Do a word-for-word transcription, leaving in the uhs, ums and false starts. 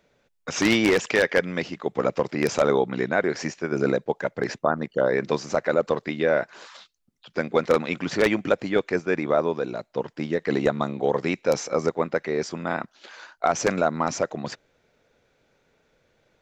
Sí, es que acá en México, pues la tortilla es algo milenario, existe desde la época prehispánica, entonces acá la tortilla, tú te encuentras, inclusive hay un platillo que es derivado de la tortilla que le llaman gorditas, haz de cuenta que es una, hacen la masa como si